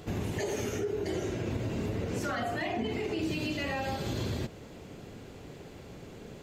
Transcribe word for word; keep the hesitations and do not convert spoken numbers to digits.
सांस भरते हुए पीछे की तरफ।